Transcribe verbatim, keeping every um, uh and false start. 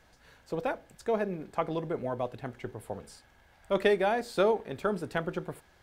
So with that, let's go ahead and talk a little bit more about the temperature performance. Okay guys, so in terms of temperature performance,